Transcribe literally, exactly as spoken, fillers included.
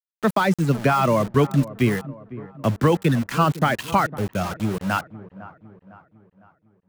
sacrifices of God are a broken spirit, a broken and contrite heart, O God, you will not.